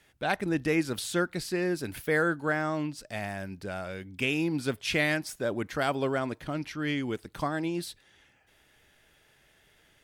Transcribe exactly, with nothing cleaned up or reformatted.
Back in the days of circuses and fairgrounds and uh, games of chance that would travel around the country with the carnies,